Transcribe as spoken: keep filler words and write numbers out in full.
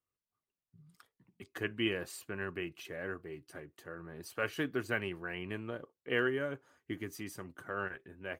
It could be a spinnerbait, chatterbait type tournament, especially if there's any rain in the area. You could see some current, and that